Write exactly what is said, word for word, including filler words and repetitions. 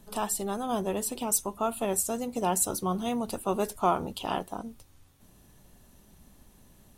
متحصلان مدارس کسب و کار فرستادیم که در سازمانهای متفاوت کار میکردند.